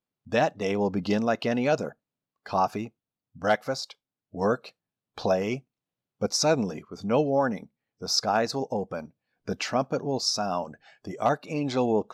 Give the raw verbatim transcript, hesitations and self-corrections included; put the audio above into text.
That day will begin like any other. Coffee, breakfast, work, play. But suddenly, with no warning, the skies will open, the trumpet will sound, the archangel will